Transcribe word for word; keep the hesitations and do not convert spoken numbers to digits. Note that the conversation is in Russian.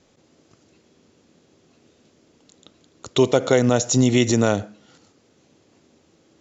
кто такая настя неведина